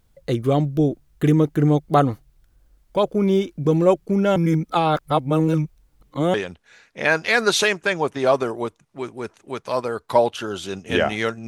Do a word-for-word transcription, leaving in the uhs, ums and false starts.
edwambo krima krima kpanu kokuni bamla kuna ni a kabangan. And and the same thing with the other with with with, with other cultures in in yeah. the